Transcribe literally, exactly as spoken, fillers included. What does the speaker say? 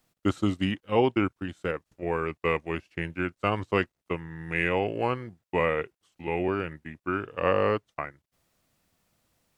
This is the Elder preset for the voice changer. It sounds like the male one, but slower and deeper. Uh, it's fine.